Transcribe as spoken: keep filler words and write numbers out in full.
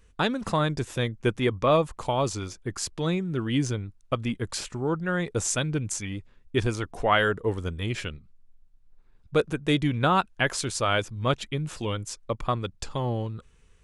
I'm inclined to think that the above causes explain the reason of the extraordinary ascendancy it has acquired over the nation, but that they do not exercise much influence upon the tone